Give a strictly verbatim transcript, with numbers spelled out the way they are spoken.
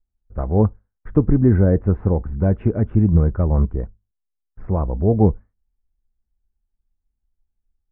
того, что приближается срок сдачи очередной колонки. Слава Богу,